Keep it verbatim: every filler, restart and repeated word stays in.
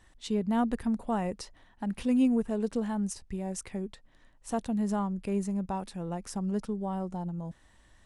She had now become quiet, and clinging with her little hands to Pierre's coat, sat on his arm gazing about her like some little wild animal.